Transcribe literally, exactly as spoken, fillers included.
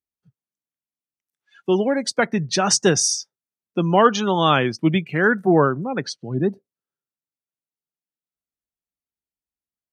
The Lord expected justice. The marginalized would be cared for, not exploited.